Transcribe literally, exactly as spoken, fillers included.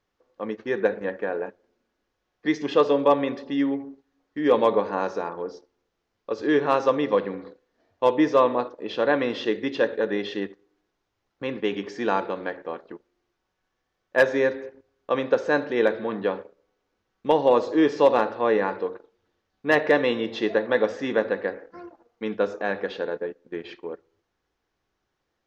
amit hirdetnie kellett. Krisztus azonban, mint fiú, hű a maga házához. Az ő háza mi vagyunk, ha a bizalmat és a reménység dicsekedését mindvégig szilárdan megtartjuk. Ezért, amint a Szentlélek mondja, ma, ha az ő szavát halljátok, ne keményítsétek meg a szíveteket, mint az elkeseredéskor.